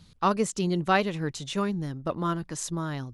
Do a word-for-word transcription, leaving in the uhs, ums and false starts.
Augustine invited her to join them, but Monica smiled.